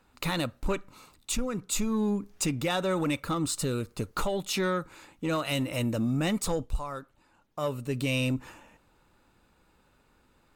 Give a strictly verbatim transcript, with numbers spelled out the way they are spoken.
kind of put two and two together when it comes to, to culture, you know, and, and the mental part of the game.